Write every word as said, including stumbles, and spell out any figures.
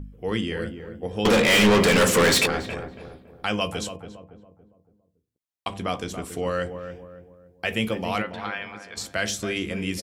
or year will hold an annual dinner for his casket. I love this. Talked about this before. I think a lot of times, especially in these